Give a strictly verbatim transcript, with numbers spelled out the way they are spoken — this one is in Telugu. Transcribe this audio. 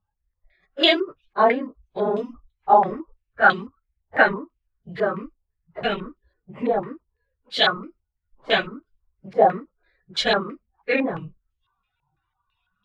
ఎం ఐం ఓం ఔం కం ఖం గం ఘం జ్ఞం చం చం జం ఝం ఇణం.